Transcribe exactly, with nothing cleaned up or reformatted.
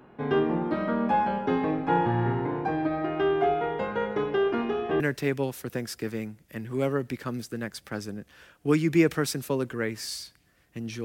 Dinner table for Thanksgiving, and whoever becomes the next president, will you be a person full of grace and joy?